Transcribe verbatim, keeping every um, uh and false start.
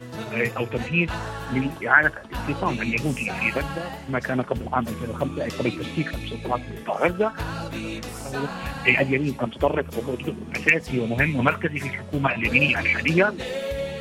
أو تمهيد لإعادة الاستيطان اليهودي في غزة ما كان قبل عام ألفين وخمسة، أي قبل تفكيك المستوطنات في غزة. اليمين أن تطرق وجود أساسي ومهم ومركزي في الحكومة اليمينية الحالية.